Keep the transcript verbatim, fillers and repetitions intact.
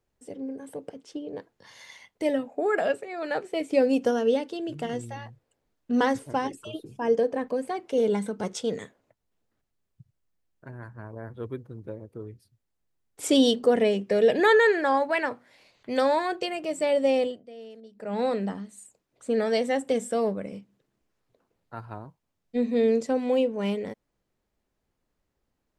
hacerme una sopa china. Te lo juro, o sea, una obsesión. Y todavía aquí en mi casa, Mm, más qué rico, fácil, sí. falta otra cosa que la sopa china. Ajá, la ropa intentada, tú dices. Sí, correcto. Lo- No, no, no, bueno, no tiene que ser del de microondas, sino de esas de sobre. Ajá. Ujú, son muy buenas.